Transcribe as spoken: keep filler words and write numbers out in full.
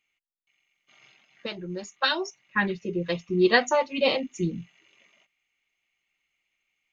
Wenn du Mist baust, kann ich dir die Rechte jederzeit wieder entziehen.